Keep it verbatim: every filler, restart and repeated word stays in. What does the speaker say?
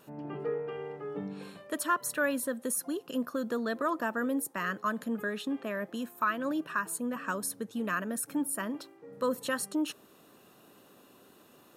The top stories of this week include the Liberal government's ban on conversion therapy finally passing the House with unanimous consent, both Justin